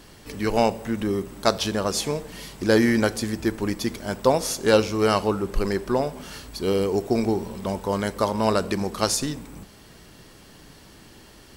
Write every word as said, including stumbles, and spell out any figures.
Durant plus de quatre générations, il a eu une activité politique intense et a joué un rôle de premier plan euh, au Congo, donc en incarnant la démocratie.